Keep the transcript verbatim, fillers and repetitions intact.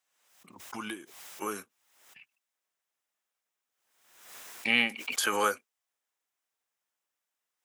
Pour les ouais. Mmh, c'est vrai.